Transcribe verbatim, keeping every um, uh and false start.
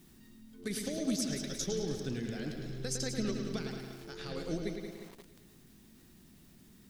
Before we take a tour of the new land, let's take a look back at how it all began.